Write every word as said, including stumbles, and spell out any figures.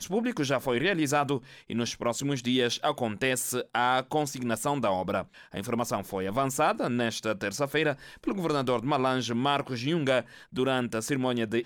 público já foi realizado e nos próximos dias acontece a consignação da obra. A informação foi avançada nesta terça-feira pelo governador de Malange, Marcos Nhunga, durante a cerimónia de